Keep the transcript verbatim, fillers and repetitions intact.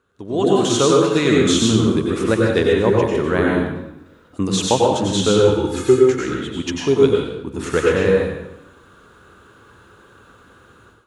The water was so clear and smooth it reflected every object around, and the spot was encircled with fruit trees which quivered with the fresh air.